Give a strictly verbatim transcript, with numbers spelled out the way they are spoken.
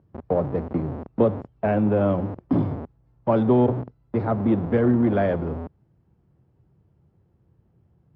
objective. But, and um, although they have been very reliable,